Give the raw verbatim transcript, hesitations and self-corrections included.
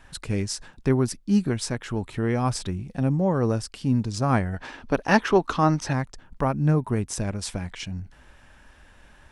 this case, there was eager sexual curiosity and a more or less keen desire, but actual contact brought no great satisfaction.